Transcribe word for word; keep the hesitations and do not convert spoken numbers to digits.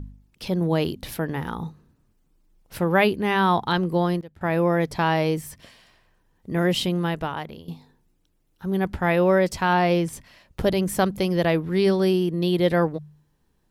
can wait for now. For right now, I'm going to prioritize nourishing my body. I'm going to prioritize putting something that I really needed or